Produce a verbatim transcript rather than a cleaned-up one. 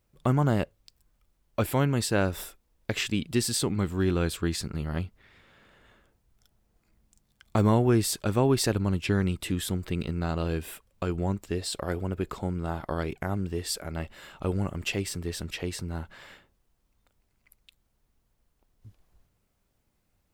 I'm on a, I find myself, actually, this is something I've realised recently, right? I'm always, I've always said I'm on a journey to something in that I've, I want this, or I want to become that, or I am this, and I, I want, I'm chasing this, I'm chasing that.